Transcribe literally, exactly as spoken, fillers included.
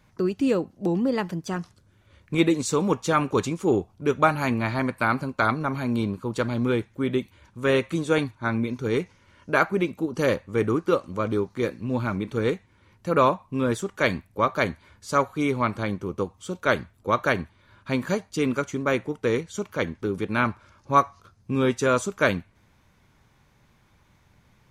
tối thiểu bốn mươi lăm phần trăm. Nghị định số một trăm của Chính phủ được ban hành ngày hai mươi tám tháng tám năm hai nghìn không trăm hai mươi quy định về kinh doanh hàng miễn thuế, đã quy định cụ thể về đối tượng và điều kiện mua hàng miễn thuế. Theo đó, người xuất cảnh, quá cảnh sau khi hoàn thành thủ tục xuất cảnh, quá cảnh, hành khách trên các chuyến bay quốc tế xuất cảnh từ Việt Nam hoặc người chờ xuất cảnh